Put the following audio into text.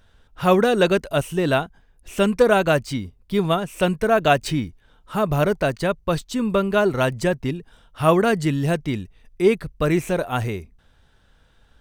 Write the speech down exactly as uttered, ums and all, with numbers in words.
हावडा लगत असलेला संतरागाची किंवा संत्रागाछी हा भारताच्या पश्चिम बंगाल राज्यातील हावडा जिल्ह्यातील एक परिसर आहे.